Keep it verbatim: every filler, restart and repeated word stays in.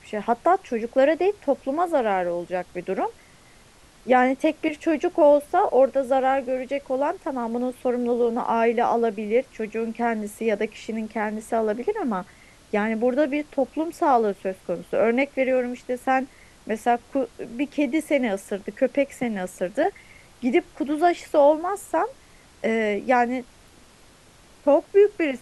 bir şey. Hatta çocuklara değil topluma zararı olacak bir durum. Yani tek bir çocuk olsa orada zarar görecek olan tamam bunun sorumluluğunu aile alabilir, çocuğun kendisi ya da kişinin kendisi alabilir ama yani burada bir toplum sağlığı söz konusu. Örnek veriyorum işte sen mesela ku- bir kedi seni ısırdı, köpek seni ısırdı. Gidip kuduz aşısı olmazsan e, yani çok büyük bir